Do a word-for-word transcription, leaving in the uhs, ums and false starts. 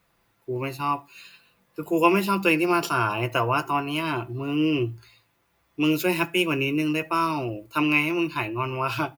ครูไม่ชอบ คือครูก็ไม่ชอบตัวเองที่มาสาย แต่ว่าตอนเนี้ยมึง มึงช่วยแฮปปีกว่านี้นิดหนึ่งได้เปล่า ทำไงให้มึงหายงอน วะ